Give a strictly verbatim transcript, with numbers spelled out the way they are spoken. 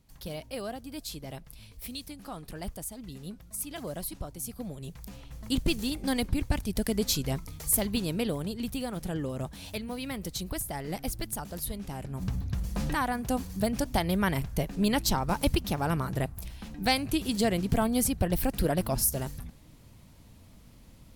È ora di decidere. Finito incontro Letta-Salvini, si lavora su ipotesi comuni. Il P D non è più il partito che decide. Salvini e Meloni litigano tra loro e il Movimento cinque Stelle è spezzato al suo interno. Taranto, ventottenne in manette, minacciava e picchiava la madre. venti i giorni di prognosi per le fratture alle costole.